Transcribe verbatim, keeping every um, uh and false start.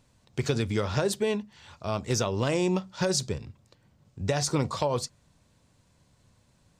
Because if your husband um, is a lame husband, that's going to cause